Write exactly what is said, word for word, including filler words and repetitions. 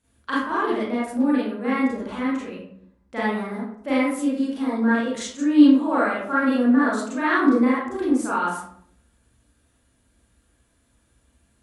I thought of it next morning and ran to the pantry. Diana, fancy if you can my extreme horror at finding a mouse drowned in that pudding sauce.